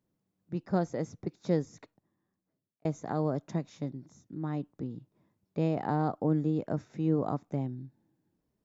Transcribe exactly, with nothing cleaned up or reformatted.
because as picturesque as our attractions might be there are only a few of them